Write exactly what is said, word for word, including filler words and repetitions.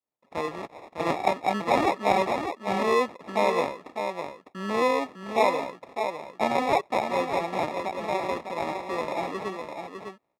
and, and, and then it says move forward, move forward, and I like that.